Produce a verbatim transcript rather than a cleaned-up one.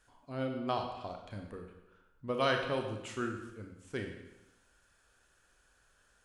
I am not hot-tempered, but I tell the truth in theme.